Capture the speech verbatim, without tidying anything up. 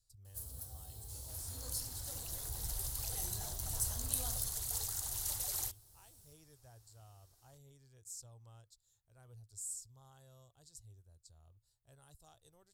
to manage my mind, but also I hated that job. I hated it so much, and I would have to smile. I just hated that job. And I thought in order